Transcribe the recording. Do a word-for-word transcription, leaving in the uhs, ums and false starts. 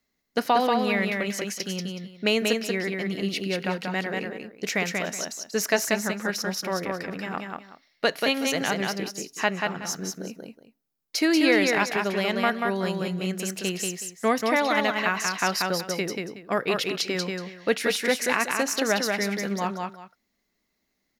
The following, the following year, in twenty sixteen, Maines appeared, appeared in the H B O documentary, documentary The Translist, discussing, discussing her personal story of coming out. out. But, but things, things in other states, states hadn't gone smoothly. smoothly. Two, Two years, years after, after the landmark, landmark ruling in Maine's case, case, North Carolina, Carolina passed House, House Bill two, or H B two, which restricts access to restrooms and lock